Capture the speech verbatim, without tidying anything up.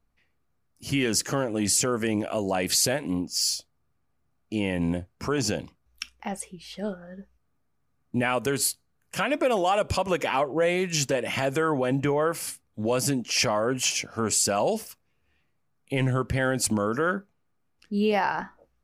he is currently serving a life sentence in prison. As he should. Now, there's kind of been a lot of public outrage that Heather Wendorf wasn't charged herself in her parents' murder. Yeah.